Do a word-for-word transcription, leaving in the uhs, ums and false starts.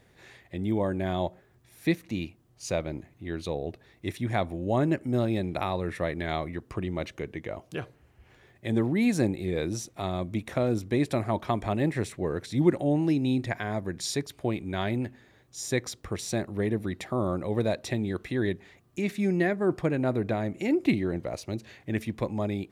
and you are now fifty-seven years old, if you have one million dollars right now, you're pretty much good to go. Yeah. And the reason is uh, because based on how compound interest works, you would only need to average six point nine six percent rate of return over that ten-year period if you never put another dime into your investments, and if you put money